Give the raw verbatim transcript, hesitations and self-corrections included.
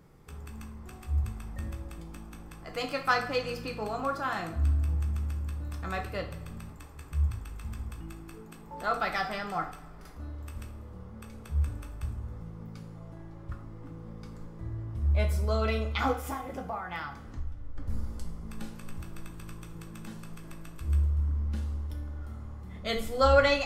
I think if I pay these people one more time, I might be good. Nope, I gotta pay them more. It's loading outside of the bar now. It's loading